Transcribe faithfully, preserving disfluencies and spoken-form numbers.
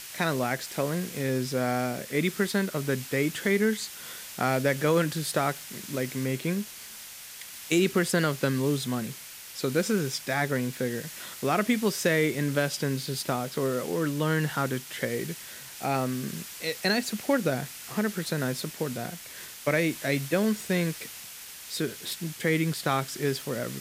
kind of lacks telling is uh, eighty percent of the day traders uh, that go into stock like making, eighty percent of them lose money. So this is a staggering figure. A lot of people say invest into stocks or, or learn how to trade. Um, and I support that. one hundred percent I support that. But I, I don't think so, trading stocks is for every,